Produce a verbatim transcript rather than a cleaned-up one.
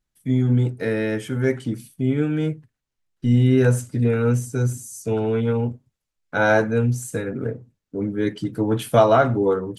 Filme, é, deixa eu ver aqui. Filme que as crianças sonham. Adam Sandler. Vamos ver aqui que eu vou te falar agora.